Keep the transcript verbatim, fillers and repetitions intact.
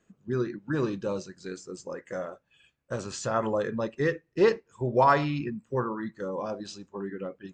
really really does exist as like a, as a satellite, and like it it Hawaii and Puerto Rico, obviously Puerto Rico not being